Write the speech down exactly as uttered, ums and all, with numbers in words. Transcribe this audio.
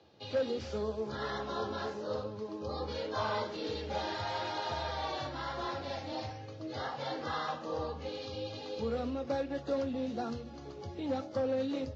Koliso. Mama maso, obi wajide. Mama dede, yape mabobi. Pura mabalbe tong lilang, inakole